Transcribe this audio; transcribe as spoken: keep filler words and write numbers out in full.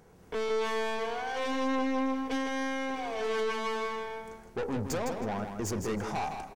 What we don't want is a big hop.